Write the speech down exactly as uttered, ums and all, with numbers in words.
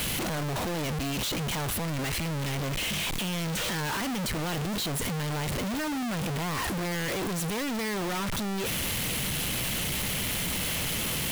uh, La Jolla Beach in California, my family and I did. And uh, I've been to a lot of beaches in my life, but never one like that, where it was very, very rocky.